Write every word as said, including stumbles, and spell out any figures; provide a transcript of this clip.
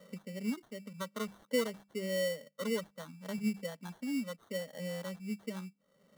все вернемся, это вопрос скорости роста, развития отношений, вообще развития